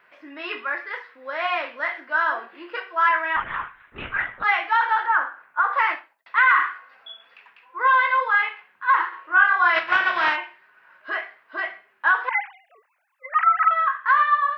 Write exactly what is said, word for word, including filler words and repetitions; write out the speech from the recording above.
It's me versus Swig. Let's go. You can fly around now. Me versus Swig. Go, go, go. Okay. Ah. Run away. Ah. Run away. Run away. Hut, hut. Okay. Ah.